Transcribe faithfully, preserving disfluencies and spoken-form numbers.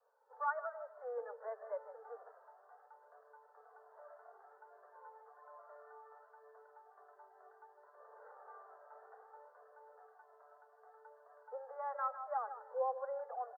Primary sale of residential units. India and ASEAN cooperate on